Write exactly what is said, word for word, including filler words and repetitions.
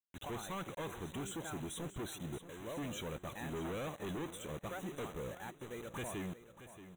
Entre cinq offrent deux sources de son possibles, une sur la partie lower et l'autre sur la partie upper. Pressez une.